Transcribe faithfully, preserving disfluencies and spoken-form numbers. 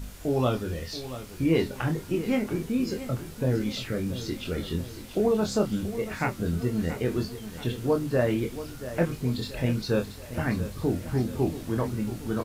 all over this. All over this. He is, and it, yeah, it is a very strange situation. All of a sudden, it happened, didn't it? It was just one day, everything just came to bang, pull, pull, pull. We're not going, we're not.